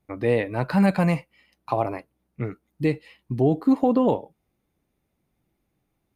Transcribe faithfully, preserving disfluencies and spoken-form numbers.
ので、なかなかね、変わらない。うん。で、僕ほど